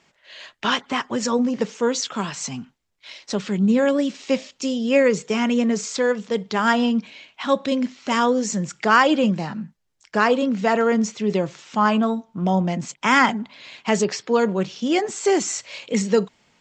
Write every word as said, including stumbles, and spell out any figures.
But that was only the first crossing. So for nearly fifty years, Danian has served the dying, helping thousands, guiding them, guiding veterans through their final moments, and has explored what he insists is the